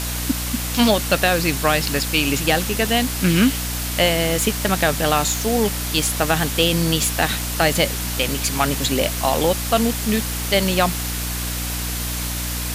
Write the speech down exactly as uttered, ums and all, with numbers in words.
mutta täysin priceless fiilis jälkikäteen. Mm-hmm. Sitten mä käyn pelaa sulkkista, vähän tennistä, tai se tenniksi mä oon niin silleen aloittanut nytten ja